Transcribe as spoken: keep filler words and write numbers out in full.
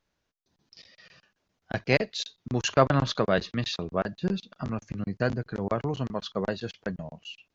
Aquests buscaven els cavalls més salvatges amb la finalitat de creuar-los amb els cavalls espanyols.